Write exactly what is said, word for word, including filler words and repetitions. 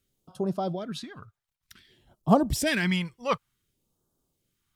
twenty-five wide receiver. one hundred percent. I mean, look,